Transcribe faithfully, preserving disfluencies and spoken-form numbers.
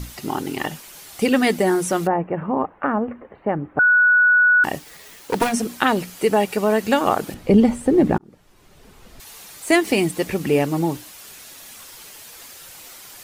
utmaningar. Till och med den som verkar ha allt kämpar. Och den som alltid verkar vara glad är ledsen ibland. Sen finns det problem och mot